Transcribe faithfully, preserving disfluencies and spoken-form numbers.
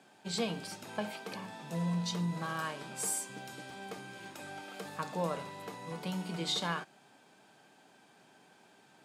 Gente, vai ficar bom demais. Agora, eu tenho que deixar